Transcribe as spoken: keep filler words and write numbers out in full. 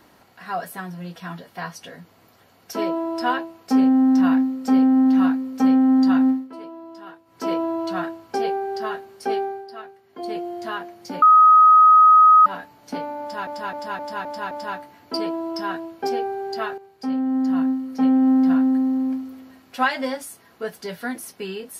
how it sounds when you count it faster. Tick tock, tick tock, tick tock, tick tock, tick tock, tick tock, tick tock, tick tock, tick tock, tick tock, tock, tock, tock, tock, tock, tick tock, tick tock, tick tock, tick tock. Try this with different speeds.